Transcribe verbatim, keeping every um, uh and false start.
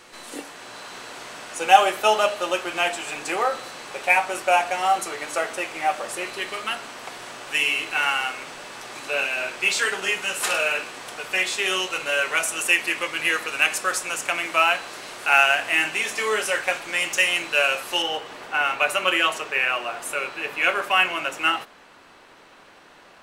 So now we've filled up the liquid nitrogen dewar. The cap is back on, so we can start taking off our safety equipment. The, um, the be sure to leave this uh, the face shield and the rest of the safety equipment here for the next person that's coming by. Uh, and these dewars are kept maintained uh, full uh, by somebody else at the A L S. So if you ever find one that's not